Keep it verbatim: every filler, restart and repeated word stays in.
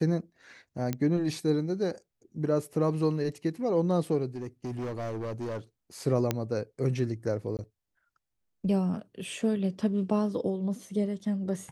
Senin ya, gönül işlerinde de biraz Trabzonlu etiketi var. Ondan sonra direkt geliyor galiba diğer sıralamada öncelikler falan. Ya şöyle tabii bazı olması gereken basit